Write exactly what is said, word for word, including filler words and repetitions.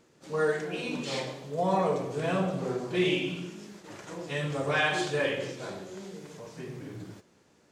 where each one of them will be in the last days.